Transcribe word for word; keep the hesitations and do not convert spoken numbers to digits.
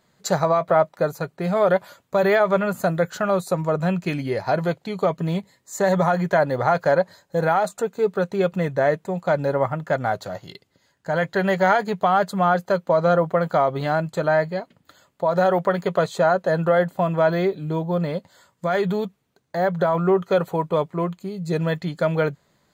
हवा प्राप्त कर सकते हैं और पर्यावरण संरक्षण और संवर्धन के लिए हर व्यक्ति को अपनी सहभागिता निभाकर राष्ट्र के प्रति अपने दायित्वों का निर्वहन करना चाहिए। कलेक्टर ने कहा कि पाँच मार्च तक पौधारोपण का अभियान चलाया गया। पौधारोपण के पश्चात एंड्रॉयड फोन वाले लोगों ने वायुदूत ऐप डाउनलोड कर फोटो अपलोड की, जिनमें टीकमगढ़